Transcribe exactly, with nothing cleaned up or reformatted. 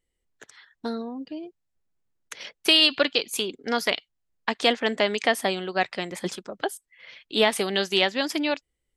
Ah, ok. Sí, porque sí, no sé. Aquí al frente de mi casa hay un lugar que vende salchipapas y hace unos días vi a un señor